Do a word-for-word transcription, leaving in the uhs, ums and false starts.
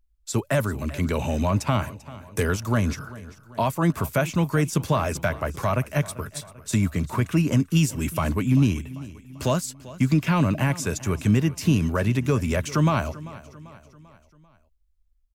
so everyone can go home on time. There's Grainger, offering professional-grade supplies backed by product experts, so you can quickly and easily find what you need. Plus, you can count on access to a committed team ready to go the extra mile